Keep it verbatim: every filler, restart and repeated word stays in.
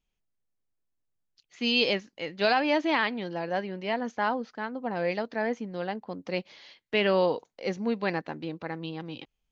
Sí, es, eh, yo la vi hace años, la verdad, y un día la estaba buscando para verla otra vez y no la encontré, pero es muy buena también para mí, a mí.